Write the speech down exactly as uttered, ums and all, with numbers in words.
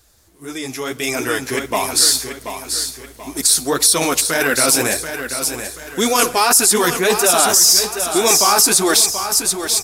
Really enjoy being under a good boss. It works so much better, doesn't it? We want bosses who are good to us. We want bosses who are